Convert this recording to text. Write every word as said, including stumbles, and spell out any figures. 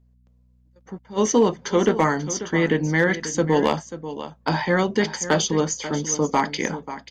The proposal of coat of arms created Marek Sobola, a heraldic specialist from Slovakia.